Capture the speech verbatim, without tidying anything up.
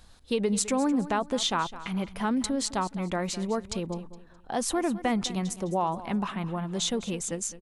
He had been strolling about the shop and had come to a stop near Darcy's work table, a sort of bench against the wall and behind one of the showcases.